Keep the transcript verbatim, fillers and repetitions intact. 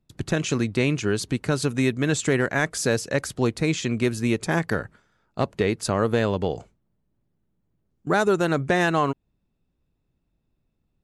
It's potentially dangerous because of the administrator access exploitation gives the attacker. Updates are available. Rather than a ban on